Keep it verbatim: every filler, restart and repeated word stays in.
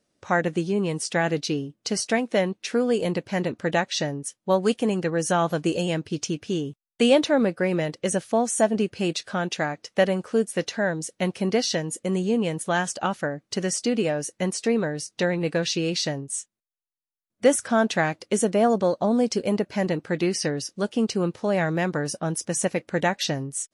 part of the Union's strategy to strengthen truly independent productions while weakening the resolve of the A M P T P. The interim agreement is a full seventy-page contract that includes the terms and conditions in the Union's last offer to the studios and streamers during negotiations. This contract is available only to independent producers looking to employ our members on specific productions.